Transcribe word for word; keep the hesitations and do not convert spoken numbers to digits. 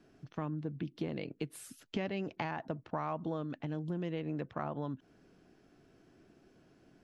from the beginning. It's getting at the problem and eliminating the problem